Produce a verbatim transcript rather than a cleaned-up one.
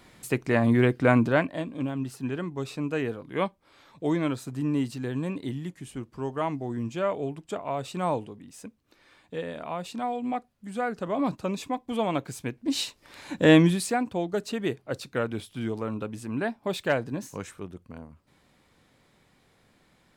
destekleyen, yüreklendiren en önemli isimlerin başında yer alıyor. Oyun arası dinleyicilerinin elli küsür program boyunca oldukça aşina olduğu bir isim. E, aşina olmak güzel tabii ama tanışmak bu zamana kısmetmiş. E, müzisyen Tolga Çebi Açık Radyo stüdyolarında bizimle. Hoş geldiniz. Hoş bulduk, merhaba.